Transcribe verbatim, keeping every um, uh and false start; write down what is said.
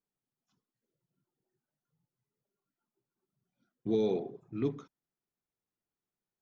Whoa, look!